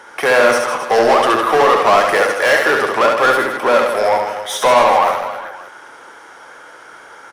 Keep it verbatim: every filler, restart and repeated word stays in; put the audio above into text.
cast or want to record a podcast, Anchor is the perfect platform. Start on.